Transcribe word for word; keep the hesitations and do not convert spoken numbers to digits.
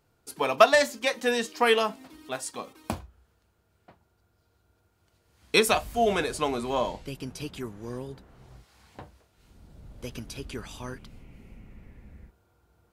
spoiler. But let's get to this trailer. Let's go. It's like four minutes long as well. They can take your world. They can take your heart.